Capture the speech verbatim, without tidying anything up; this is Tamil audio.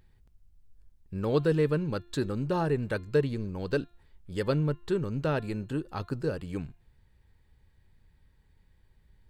நோதலெவன் மற்று நொந்தாரென் றஃதறியுங் நோதல் எவன்மற்று நொந்தார் என்று அஃது அறியும்.